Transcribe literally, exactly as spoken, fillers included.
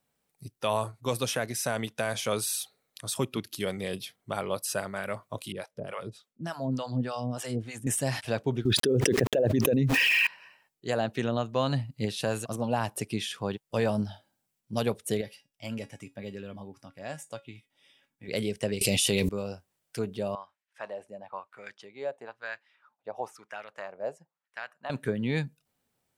itt a gazdasági számítás az, az hogy tud kijönni egy vállalat számára, aki ilyet tervez? Nem mondom, hogy az év biznisze, főleg publikus töltőket telepíteni jelen pillanatban, és ez azt gondolom látszik is, hogy olyan nagyobb cégek engedhetik meg egyelőre maguknak ezt, akik egyéb tevékenységekből tudja fedezni ennek a költségét, illetve hogy a hosszú távra tervez. Tehát nem könnyű,